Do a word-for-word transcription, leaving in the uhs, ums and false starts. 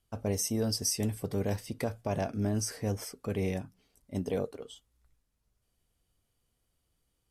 Ha aparecido en sesiones fotográficas para Men's Health Korea, entre otros.